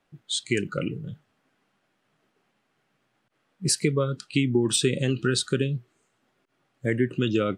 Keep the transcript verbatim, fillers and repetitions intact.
Scale कर लेना है। इसके बाद कीबोर्ड से एन प्रेस करें, एडिट में जाके